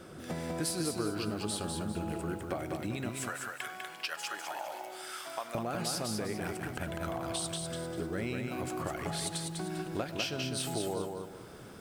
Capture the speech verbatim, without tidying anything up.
This is a version of a sermon delivered by the Dean of Frederick, Jeffrey Hall, on the last Sunday after Pentecost, the reign of Christ, lections for